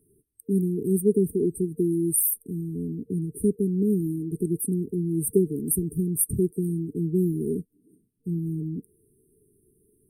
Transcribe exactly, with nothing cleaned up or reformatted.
you know, as we go through each of these, um, you know, keep in mind that it's not always giving, sometimes taking away, um,